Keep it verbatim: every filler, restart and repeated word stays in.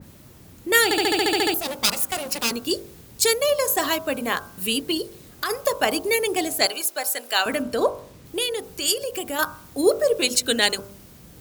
నా పరిష్కరించడానికి చెన్నైలో సహాయపడిన వీపీ అంత పరిజ్ఞానం గల సర్వీస్ పర్సన్ కావడంతో నేను తేలికగా ఊపిరి పీల్చుకున్నాను.